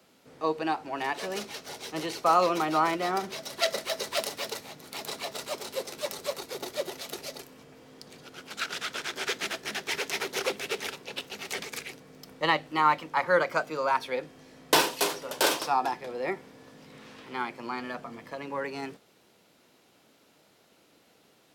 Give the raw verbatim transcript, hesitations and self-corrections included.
open up more naturally. And just following my line down. And I, now I can, I heard I cut through the last rib. So saw back over there. And now I can line it up on my cutting board again.